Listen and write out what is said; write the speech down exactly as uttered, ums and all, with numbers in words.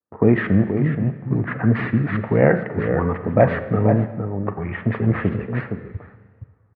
Equation which mc squared is one of the best known equations in physics.